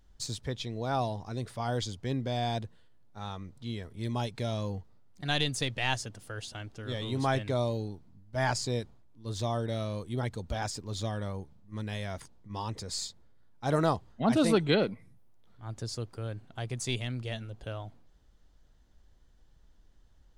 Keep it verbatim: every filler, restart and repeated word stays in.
is pitching well. I think Fiers has been bad. Um, you know, you might go. And I didn't say Bassett the first time through. Yeah, you might been... go Bassett, Luzardo. You might go Bassett, Luzardo, Manaea, Montes. I don't know. Montes think... look good. Montes look good. I could see him getting the pill.